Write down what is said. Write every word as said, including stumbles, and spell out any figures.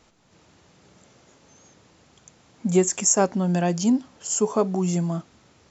детский сад номер один сухобузимо